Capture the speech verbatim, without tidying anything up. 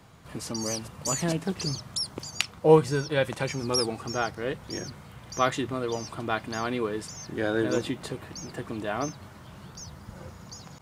And some random. Why can't I touch him? Oh, because yeah, if you touch him, the mother won't come back, right? Yeah. Well, actually, the mother won't come back now, anyways. Yeah, they. Now that you took you took them down.